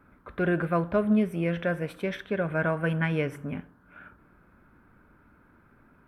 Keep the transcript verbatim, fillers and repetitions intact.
który gwałtownie zjeżdża ze ścieżki rowerowej na jezdnię.